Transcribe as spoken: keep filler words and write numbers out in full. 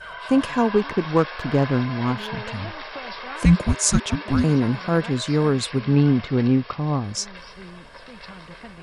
Think how we could work together in Washington. Think what such a brain and heart as yours would mean to a new cause.